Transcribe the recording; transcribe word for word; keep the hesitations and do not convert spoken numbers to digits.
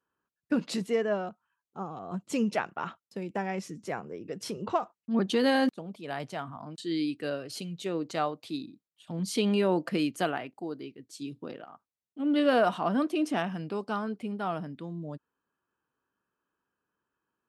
更直接的呃进展吧，所以大概是这样的一个情况。我觉得总体来讲好像是一个新旧交替，重新又可以再来过的一个机会啦。那么这个好像听起来很多，刚刚听到了很多模